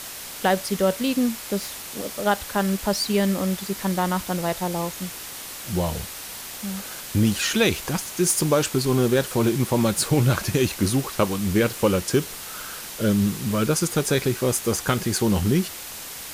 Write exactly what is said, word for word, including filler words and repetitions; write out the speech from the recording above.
bleibt sie dort liegen, das Rad kann passieren und sie kann danach dann weiterlaufen. Wow. Ja. Nicht schlecht. Das ist zum Beispiel so eine wertvolle Information, nach der ich gesucht habe und ein wertvoller Tipp, ähm, weil das ist tatsächlich was, das kannte ich so noch nicht.